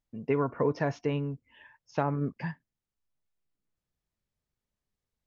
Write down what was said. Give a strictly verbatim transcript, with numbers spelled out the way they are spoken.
they were protesting some